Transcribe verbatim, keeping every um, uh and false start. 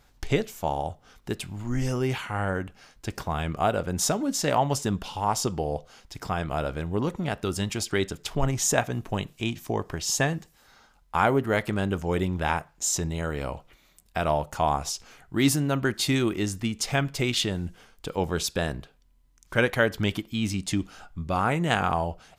pitfall that's really hard to climb out of, and some would say almost impossible to climb out of. And we're looking at those interest rates of twenty-seven point eight four percent. I would recommend avoiding that scenario at all costs. Reason number two is the temptation to overspend. Credit cards make it easy to buy now